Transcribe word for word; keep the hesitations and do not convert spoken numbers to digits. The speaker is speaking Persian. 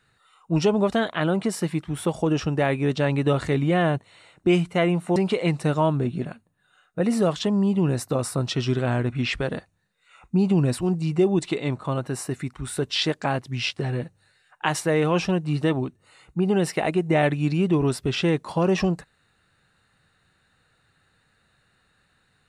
اونجا میگفتن الان که سفیدپوستا خودشون درگیر جنگ داخلی ان، بهترین فرصت این که انتقام بگیرن. ولی زاغچه میدونست داستان چجوری قراره پیش بره. میدونست، اون دیده بود که امکانات سفیدپوستا چقدر بیشتره. اسلحه هاشون رو دیده بود. میدونست که اگه درگیری درست بشه کارشون